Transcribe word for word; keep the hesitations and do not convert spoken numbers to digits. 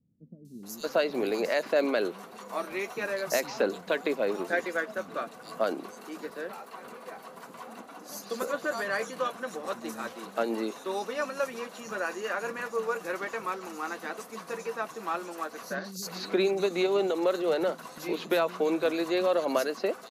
Size मिलेंगे S M L और rate क्या रहेगा? XL thirty five thirty five सबका। हाँ जी ठीक है सर। तो मतलब सर वैरायटी तो आपने बहुत दिखा दी। हाँ जी। तो भैया मतलब ये चीज बता दीजिए, अगर मेरा कोई घर बैठे माल मंगवाना चाहे तो किस तरीके से आपसे माल मंगवा सकता है? स्क्रीन पे दिए हुए नंबर जो है ना उस पे आप फोन कर लीजिएगा और हमारे से